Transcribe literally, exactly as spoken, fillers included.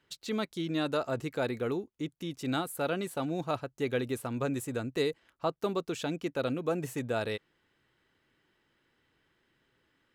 ಪಶ್ಚಿಮ ಕೀನ್ಯಾದ ಅಧಿಕಾರಿಗಳು ಇತ್ತೀಚಿನ ಸರಣಿ ಸಮೂಹ ಹತ್ಯೆಗಳಿಗೆ ಸಂಬಂಧಿಸಿದಂತೆ ಹತ್ತೊಂಬತ್ತು ಶಂಕಿತರನ್ನು ಬಂಧಿಸಿದ್ದಾರೆ.